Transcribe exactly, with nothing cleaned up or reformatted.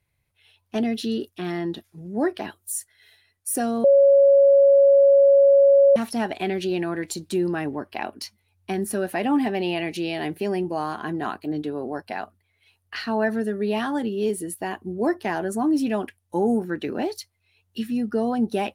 energy, and workouts. So I have to have energy in order to do my workout. And so if I don't have any energy and I'm feeling blah, I'm not going to do a workout. However, the reality is, is that workout, as long as you don't overdo it, if you go and get